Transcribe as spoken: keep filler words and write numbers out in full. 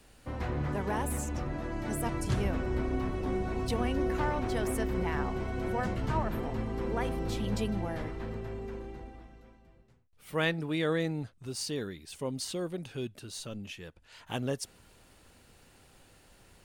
The rest is up to you. Join Karl Joseph now for a powerful, life-changing word. Friend, we are in the series From Servanthood to Sonship, and let's